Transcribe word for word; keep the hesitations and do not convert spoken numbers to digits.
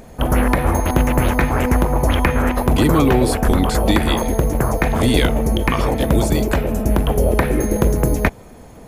gemallos punkt de. Wir machen die Musik.